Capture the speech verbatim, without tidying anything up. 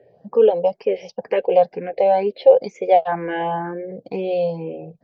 en Colombia que es espectacular, que no te había dicho, y se llama eh,